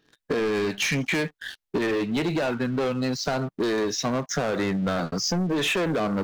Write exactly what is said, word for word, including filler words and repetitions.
E, çünkü e, yeri geldiğinde örneğin sen e, sanat tarihindensin ve şöyle anlat